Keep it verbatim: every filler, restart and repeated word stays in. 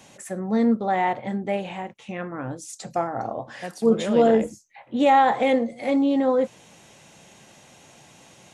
and Lindblad, and they had cameras to borrow. That's which really was nice. Yeah, and and you know if